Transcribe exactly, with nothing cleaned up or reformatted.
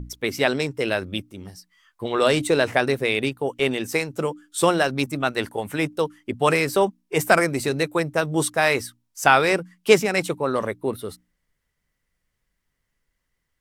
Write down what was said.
especialmente las víctimas. Como lo ha dicho el alcalde Federico, en el centro son las víctimas del conflicto y por eso esta rendición de cuentas busca eso, saber qué se han hecho con los recursos.